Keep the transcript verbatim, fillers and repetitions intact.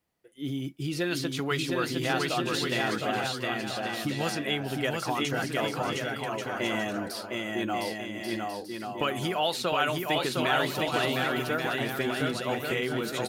He, he's in a situation he, where he has to understand that he wasn't able to get a contract, get a contract, and, and you know, and, you know, you know. But he also, I don't think, is married to playing either. I think he's okay with just